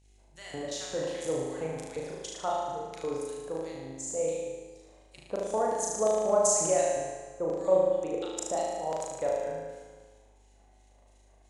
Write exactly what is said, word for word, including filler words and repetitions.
If the horn is blown once again, the world will be upset altogether.